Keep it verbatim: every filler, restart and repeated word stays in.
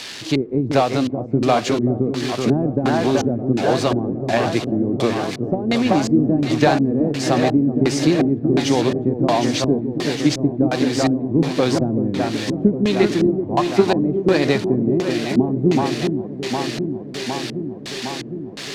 Ki ecdadın hatırlarca uyudu. Nereden bulacaktın o zaman erdik uyudu. Sanemin izinden gidenlere Samet'in keskin bir kılıcı olup cephe almıştı. İstiklalimizin ruh özlemleri, Türk milletinin haklı ve meşru hedeflerini manzum manzum manzum manzum manzum